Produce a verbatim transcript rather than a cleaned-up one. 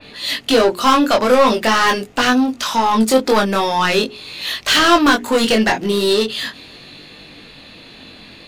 เกี่ยวข้องกับเรื่องของการตั้งท้องเจ้าตัวน้อยถ้ามาคุยกันแบบนี้